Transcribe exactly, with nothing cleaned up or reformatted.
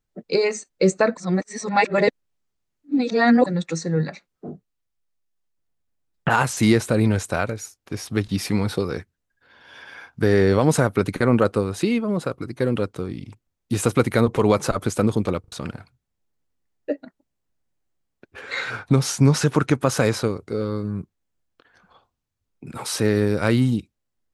es estar con meses o mayores mirando en nuestro celular. Ah, sí, estar y no estar. Es, es bellísimo eso de, de vamos a platicar un rato. Sí, vamos a platicar un rato y, y estás platicando por WhatsApp estando junto a la persona. No, s- no sé por qué pasa eso. um, no sé, hay.